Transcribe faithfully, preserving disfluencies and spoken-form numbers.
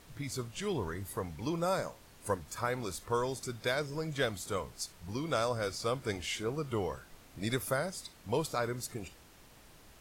piece of jewelry from Blue Nile. From timeless pearls to dazzling gemstones, Blue Nile has something she'll adore. Need it fast? Most items can